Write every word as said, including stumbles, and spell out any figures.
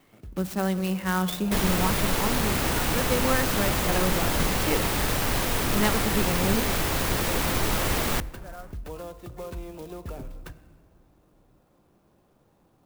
was telling me how she had been watching all of them how good they were, so I said I was watching them too. And that was the beginning.